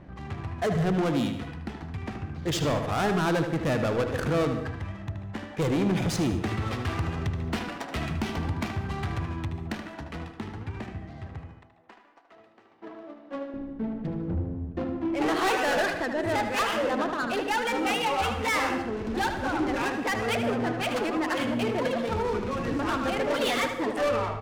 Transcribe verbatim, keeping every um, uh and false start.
أدهم وليد. إشراف عام على الكتابة والإخراج كريم الحسين. النهارده رحت أجرب أحلى مطعم. الجولة الجاية تحلى. يلا كملي وكملي. جبنا أحلى. أنت اللي المطعم ده قولي أسهل.